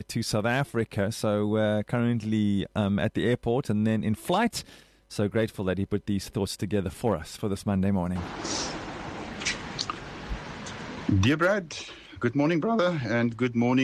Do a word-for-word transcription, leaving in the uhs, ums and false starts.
to South Africa. So uh, currently um, at the airport and then in flight. So grateful that he put these thoughts together for us for this Monday morning. Dear Brad, good morning, brother, and good morning.